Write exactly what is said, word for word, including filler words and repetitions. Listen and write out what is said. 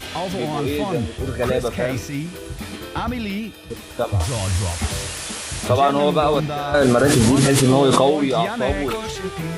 Alvo on fun. Chris Casey. أميلي طبعا هو بقى المراكز دي بحيث ان هو يقوي اعصابه